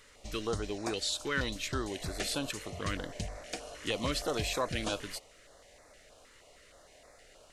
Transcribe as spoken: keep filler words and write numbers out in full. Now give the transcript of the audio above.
deliver the wheel square and true, which is essential for grinding. Yet most other sharpening methods